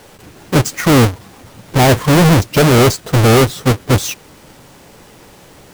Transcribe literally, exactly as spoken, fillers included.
It's true, life really is generous to those who push